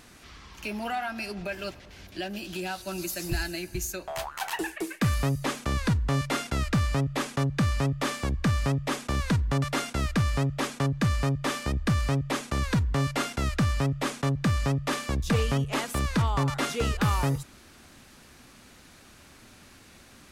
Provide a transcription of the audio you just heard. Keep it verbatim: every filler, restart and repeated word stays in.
Kay mura rami og balot, lami gihapon bisag naa nay piso. J S R J R